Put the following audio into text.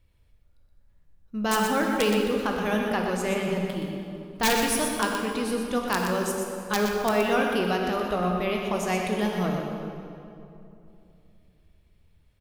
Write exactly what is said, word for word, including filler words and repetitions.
বাঁহৰ ফ্ৰেমটো সাধাৰণ কাগজেৰে ঢাকি তাৰ পিছত আকৃতিযুক্ত কাগজ আৰু ফয়লৰ কেইবাটাও তৰপেৰে সজাই তোলা হয়।